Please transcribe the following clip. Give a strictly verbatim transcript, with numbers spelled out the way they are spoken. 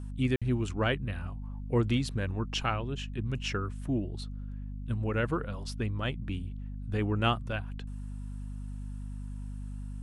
Either he was right now, or these men were childish, immature fools, and whatever else they might be, they were not that.